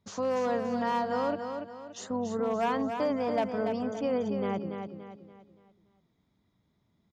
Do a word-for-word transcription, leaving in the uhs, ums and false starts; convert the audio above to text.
Fue gobernador subrogante de la provincia de Linares.